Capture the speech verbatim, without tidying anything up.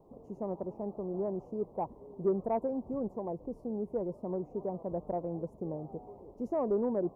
ci sono trecento milioni circa di entrate in più, insomma, il che significa che siamo riusciti anche ad attrarre investimenti. Ci sono dei numeri